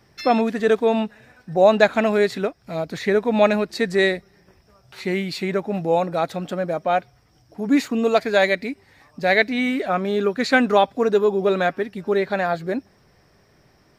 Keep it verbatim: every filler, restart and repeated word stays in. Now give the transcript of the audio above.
পুষ্পা মুভিতে যেরকম বন দেখানো হয়েছিল তো সেরকম মনে হচ্ছে যে সেই সেই রকম বন গা ছমছমে ব্যাপার, খুবই সুন্দর লাগছে জায়গাটি। জায়গাটি আমি লোকেশন ড্রপ করে দেবো গুগল ম্যাপের, কী করে এখানে আসবেন।